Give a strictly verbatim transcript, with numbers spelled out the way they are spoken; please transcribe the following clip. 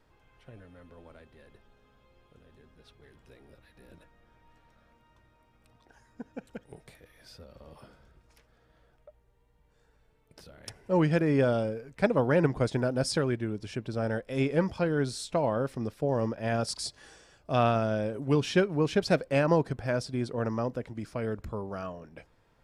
I'm trying to remember what I did when I did this weird thing that I did. Okay, so... Sorry. Oh, we had a uh, kind of a random question, not necessarily due to the ship designer. A Empire's Star from the forum asks, uh, will, ship, will ships have ammo capacities or an amount that can be fired per round?